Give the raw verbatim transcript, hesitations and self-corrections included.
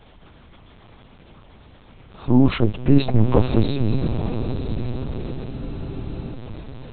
слушать песню по соседству.